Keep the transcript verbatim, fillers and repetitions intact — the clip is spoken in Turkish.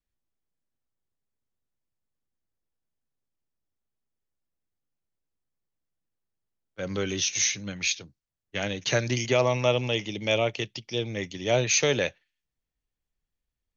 Ben böyle hiç düşünmemiştim. Yani kendi ilgi alanlarımla ilgili, merak ettiklerimle ilgili. Yani şöyle,